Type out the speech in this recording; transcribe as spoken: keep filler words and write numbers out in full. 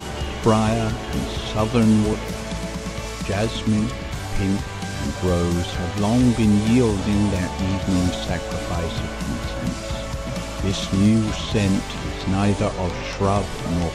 Briar and southernwood, jasmine, pink and rose have long been yielding their evening sacrifice of incense. This new scent is neither of shrub nor